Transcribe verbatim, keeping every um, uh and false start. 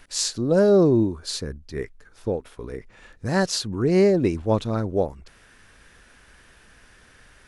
"Slow," said Dick thoughtfully. "That's really what I want."